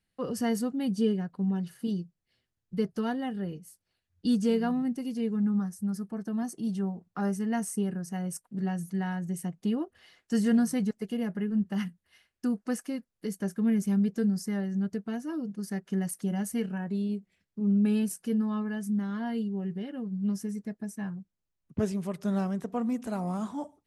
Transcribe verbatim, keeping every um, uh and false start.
O o sea, eso me llega como al feed de todas las redes. Y llega un momento que yo digo, no más, no soporto más y yo a veces las cierro, o sea, des- las, las desactivo. Entonces yo no sé, yo te quería preguntar, tú pues que estás como en ese ámbito, no sé, a veces no te pasa, o, o sea, que las quieras cerrar y un mes que no abras nada y volver, o no sé si te ha pasado. Pues infortunadamente por mi trabajo,